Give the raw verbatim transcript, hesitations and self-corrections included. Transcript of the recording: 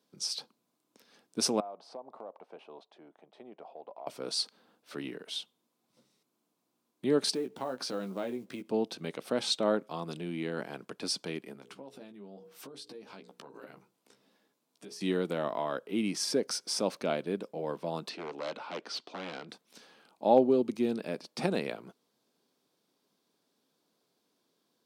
This allowed some corrupt officials to continue to hold office for years. New York State parks are inviting people to make a fresh start on the new year and participate in the twelfth annual First Day Hike program. This year there are eighty-six self-guided or volunteer-led hikes planned. All will begin at ten a.m.